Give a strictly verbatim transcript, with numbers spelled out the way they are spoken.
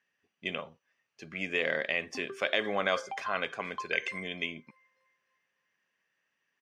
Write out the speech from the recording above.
you know, to be there and to for everyone else to kind of come into that community.